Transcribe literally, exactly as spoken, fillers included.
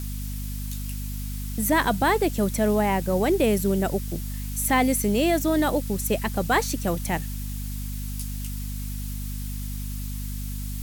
Za a ba da kyautar waya ga wanda ya zo na uku. Salisu ne ya zo na uku sai aka ba shi kyautar.